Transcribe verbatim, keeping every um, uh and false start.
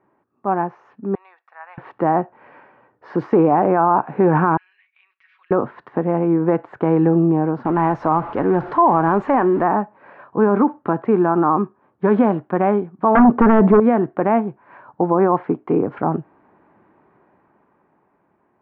Bara minuter efter så ser jag hur han inte får luft. För det är ju vätska i lungor och sådana här saker. Och jag tar hans händer och jag ropar till honom. Jag hjälper dig. Var inte rädd, jag hjälper dig. Och vad jag fick det ifrån.